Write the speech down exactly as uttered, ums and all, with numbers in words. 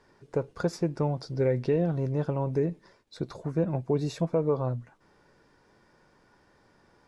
L'étape précédente de la guerre, les Néerlandais se trouvaient en position favorable.